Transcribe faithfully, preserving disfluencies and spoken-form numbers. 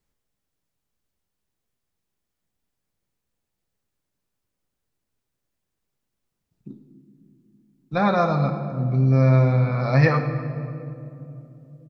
لا لا لا لا بال... هي